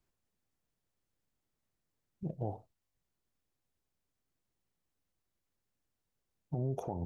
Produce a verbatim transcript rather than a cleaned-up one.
哦，疯狂